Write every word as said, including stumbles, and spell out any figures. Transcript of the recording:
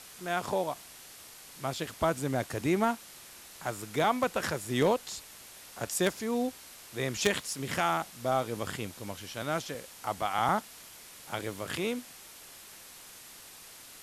מאחורה. מה שאכפת זה מהקדימה, אז גם בתחזיות הצפי הוא להמשך צמיחה ברווחים. כלומר ששנה הבאה הרווחים